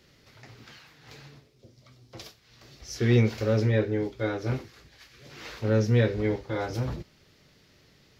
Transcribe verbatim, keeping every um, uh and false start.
Свинг, размер не указан. Размер не указан.